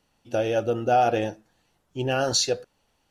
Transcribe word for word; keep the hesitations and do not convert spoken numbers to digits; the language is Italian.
e ad andare in ansia